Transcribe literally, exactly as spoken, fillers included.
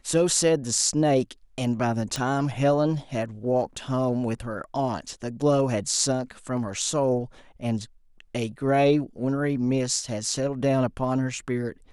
So said the snake, and by the time Helen had walked home with her aunt, the glow had sunk from her soul, and a gray, wintry mist had settled down upon her spirit.